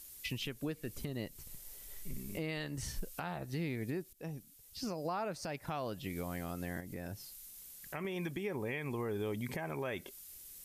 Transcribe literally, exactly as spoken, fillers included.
relationship with the tenant. And, ah, dude, it, it's just a lot of psychology going on there, I guess. I mean, to be a landlord, though, you kind of like,